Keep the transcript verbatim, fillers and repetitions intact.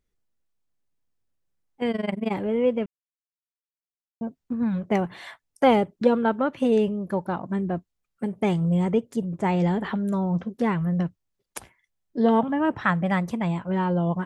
เออเนี่ยไม่ได้แบบอือหือแต่แต่ยอมรับว่าเพลงเก่าๆมันแบบมันแต่งเนื้อได้กินใจแล้วทำนองทุกอย่างมันแบบร้องไม่ว่าผ่านไปนานแค่ไหนอะเวลาร้อง